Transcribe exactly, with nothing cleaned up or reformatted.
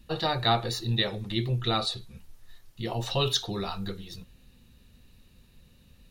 Im Mittelalter gab es in der Umgebung Glashütten, die auf Holzkohle angewiesen waren.